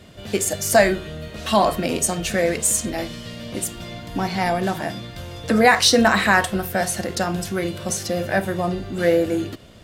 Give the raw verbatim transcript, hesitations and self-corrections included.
It's so part of me, it's untrue, it's, you know, it's my hair, I love it. The reaction that I had when I first had it done was really positive. Everyone really